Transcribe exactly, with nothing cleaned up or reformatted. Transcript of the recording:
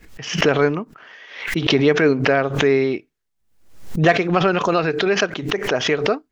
ese terreno y quería preguntarte, ya que más o menos conoces, tú eres arquitecta, ¿cierto?